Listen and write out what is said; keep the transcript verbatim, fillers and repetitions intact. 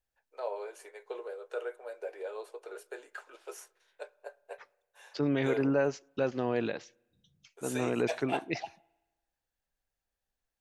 No, el cine colombiano te recomendaría dos o tres películas. Son mejores De- las, las novelas, las Sí, novelas colombianas.